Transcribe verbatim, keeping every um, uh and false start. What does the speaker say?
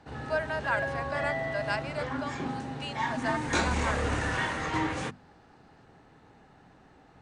उपकरणां लाडफेकाराक दलाली रक्कम म्हणून तीन हजार रुपया धाड